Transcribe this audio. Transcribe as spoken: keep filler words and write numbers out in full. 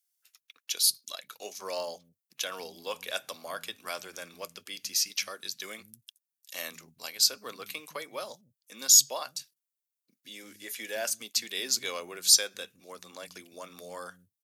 just like overall general look at the market rather than what the B T C chart is doing. And like I said, we're looking quite well in this spot. You, if you'd asked me two days ago, I would have said that more than likely one more